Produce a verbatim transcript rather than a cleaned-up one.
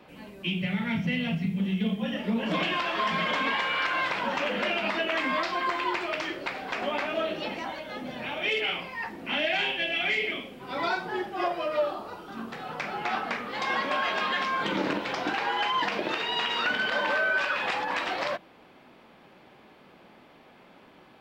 Y te van a hacer la circuncisión. Oye, yo voy a ¡Davino! ¡Adelante, Davino! ¡Avante y vámonos!